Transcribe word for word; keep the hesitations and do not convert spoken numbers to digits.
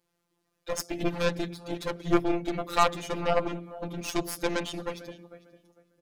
Das beinhaltet die Etablierung demokratischer Normen und den Schutz der Menschenrechte.